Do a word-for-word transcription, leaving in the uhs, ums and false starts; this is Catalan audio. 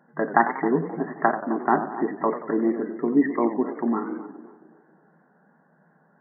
De tàctil ha estat notat des dels primers estudis del gust humà.